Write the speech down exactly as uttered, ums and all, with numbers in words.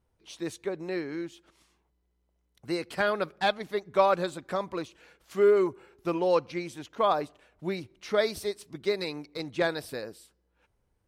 this good news, the account of everything God has accomplished through the Lord Jesus Christ, we trace its beginning in Genesis.